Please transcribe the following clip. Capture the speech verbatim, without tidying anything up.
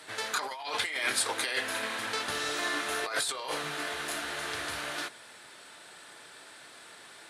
cover all the pins, okay, like so.